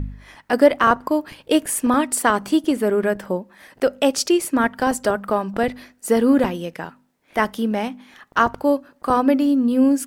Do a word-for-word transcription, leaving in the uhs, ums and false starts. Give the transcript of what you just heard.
अगर आपको एक स्मार्ट साथी की ज़रूरत हो तो H T Smartcast dot com पर ज़रूर आइएगा, ताकि मैं आपको कॉमेडी, न्यूज़,